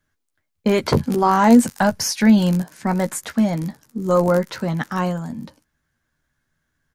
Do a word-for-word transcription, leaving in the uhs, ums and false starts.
It lies upstream from its twin, Lower Twin Island.